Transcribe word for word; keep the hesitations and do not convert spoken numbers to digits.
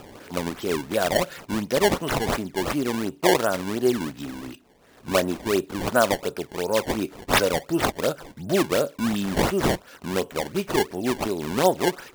Маникей вяра интересно са синтезирани по-ранни религии. Маникей признава като пророци Заратустра, Буда и Исус, но твърди, че е получил ново